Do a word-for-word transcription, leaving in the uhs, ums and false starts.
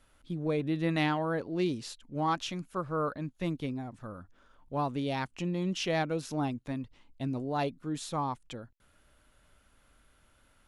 He waited an hour at least, watching for her and thinking of her, while the afternoon shadows lengthened and the light grew softer.